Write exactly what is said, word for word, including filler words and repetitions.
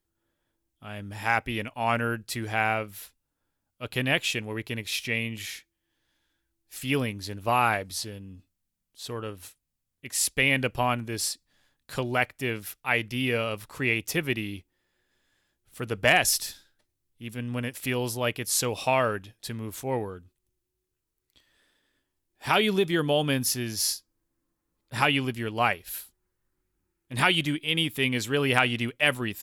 I'm happy and honored to have a connection where we can exchange feelings and vibes and sort of expand upon this collective idea of creativity for the best, even when it feels like it's so hard to move forward. How you live your moments is how you live your life. And how you do anything is really how you do everything.